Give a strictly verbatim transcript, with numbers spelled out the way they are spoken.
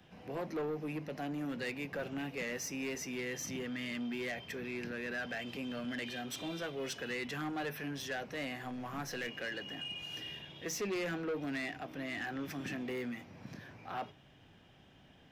बहुत लोगों को ये पता नहीं होता है कि करना क्या है, सी ए, C S, C M A, M B A, actuaries वगैरह, बैंकिंग, गवर्नमेंट एग्जाम्स, कौन सा कोर्स करें। जहाँ हमारे फ्रेंड्स जाते हैं हम वहाँ सेलेक्ट कर लेते हैं। इसीलिए हम लोगों ने अपने एनुअल फंक्शन डे में आप